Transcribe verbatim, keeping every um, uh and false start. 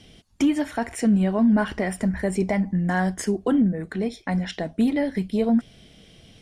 Diese Fraktionierung machte es dem Präsidenten nahezu unmöglich, eine stabile Regierung